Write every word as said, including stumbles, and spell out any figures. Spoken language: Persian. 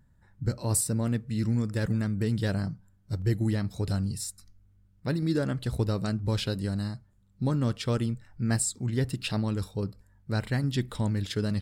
به آسمان بیرون و درونم بنگرم و بگویم خدا نیست. ولی میدانم که خداوند باشد یا نه، ما ناچاریم مسئولیت کمال خود و رنج کامل شدن